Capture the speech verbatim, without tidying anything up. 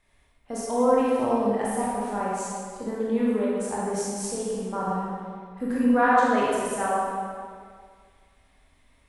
has already fallen a sacrifice to the maneuverings of this mistaken mother, who congratulates herself